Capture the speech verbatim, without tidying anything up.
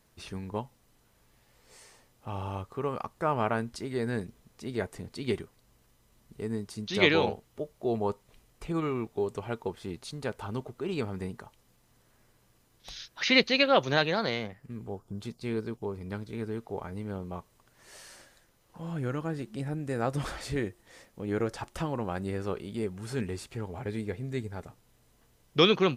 쉬운 거? 아, 그럼 아까 말한 찌개는 찌개 같은 찌개류. 얘는 진짜 찌개류? 뭐 볶고 뭐 태울고도 할 거 없이 진짜 다 넣고 끓이기만 하면 되니까. 확실히 찌개가 무난하긴 하네. 음, 뭐 김치찌개도 있고 된장찌개도 있고 아니면 막 어, 여러 가지 있긴 한데 나도 사실 뭐 여러 잡탕으로 많이 해서 이게 무슨 레시피라고 말해주기가 힘들긴 하다. 너는 그럼